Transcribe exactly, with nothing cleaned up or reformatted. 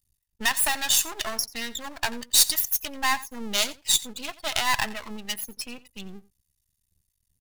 Nach seiner Schulausbildung am Stiftsgymnasium Melk studierte er an der Universität Wien.